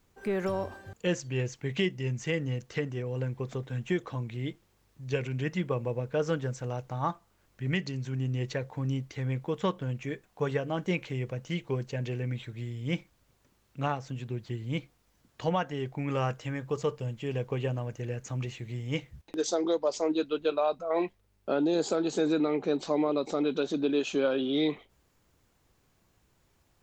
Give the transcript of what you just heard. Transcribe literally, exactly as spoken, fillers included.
Kero S B S Peki Diense Tende Olen Kosotonju Kongi Jarundeti Bamba Kazon Jansalata Bimi Dinzuni Necha Koni Teme Kosotonju Koyananten Keyopati Ko Janjelemi Hugi Nga Sunjudoji Tomate Kungla Teme Kosotonju La Koyanamatele Samri Hugi The Sango Basanje Dojala Down Ne Sanji Sense Nanken Tama La Tande Tashi Delisha